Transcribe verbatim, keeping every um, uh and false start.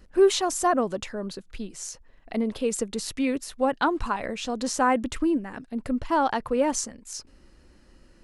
Who shall settle the terms of peace? And in case of disputes, what umpire shall decide between them and compel acquiescence?